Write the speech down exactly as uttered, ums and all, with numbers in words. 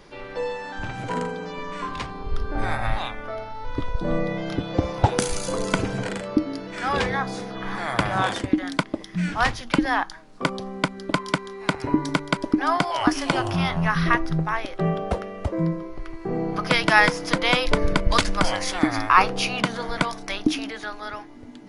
No, you're not. Gosh, Aiden. Why'd you do that? No, I said y'all can't. Y'all had to buy it. Okay, guys, today, both of us are cheaters. I cheated a little, they cheated a little.